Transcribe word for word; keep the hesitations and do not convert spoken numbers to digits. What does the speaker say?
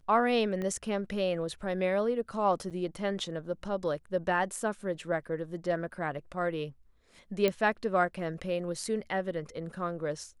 Our aim in this campaign was primarily to call to the attention of the public the bad suffrage record of the Democratic Party. The effect of our campaign was soon evident in Congress.